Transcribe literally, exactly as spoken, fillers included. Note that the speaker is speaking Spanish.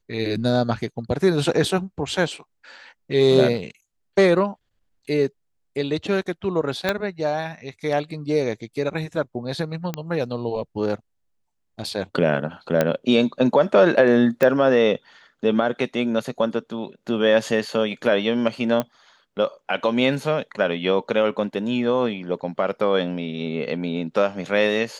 eh, nada más que compartir. Entonces, eso es un proceso. Claro. Eh, pero eh, el hecho de que tú lo reserves ya es que alguien llega que quiera registrar con ese mismo nombre, ya no lo va a poder hacer. Claro, claro. Y en, en cuanto al, al tema de, de marketing, no sé cuánto tú, tú veas eso. Y claro, yo me imagino, lo, al comienzo, claro, yo creo el contenido y lo comparto en mi, en mi, en todas mis redes.